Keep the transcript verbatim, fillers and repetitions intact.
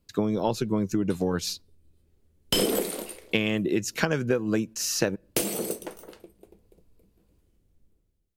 It's going also going through a divorce. And it's kind of the late seventies.